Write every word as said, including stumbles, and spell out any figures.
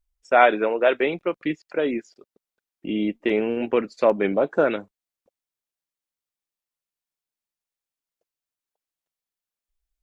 Sares é um lugar bem propício para isso. E tem um pôr do sol bem bacana.